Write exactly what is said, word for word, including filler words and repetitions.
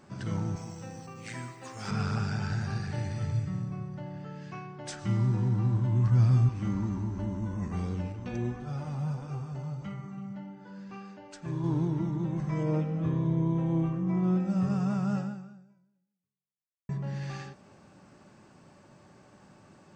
Don't you cry, Turaluralura, Turalurala.